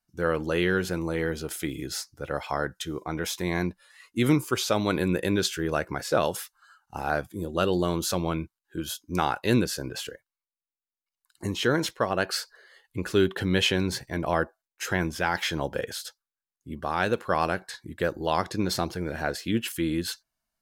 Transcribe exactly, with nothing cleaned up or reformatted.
there are layers and layers of fees that are hard to understand, even for someone in the industry like myself, I've, you know, let alone someone who's not in this industry. Insurance products include commissions and are transactional based. You buy the product, you get locked into something that has huge fees,